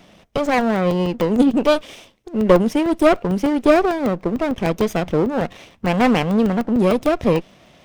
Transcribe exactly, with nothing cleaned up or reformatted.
Cái xong rồi tự nhiên cái đụng xíu cái chết, đụng xíu cái chết á, rồi cũng có thờ chơi xạ thủ mà mà nó mạnh nhưng mà nó cũng dễ chết thiệt.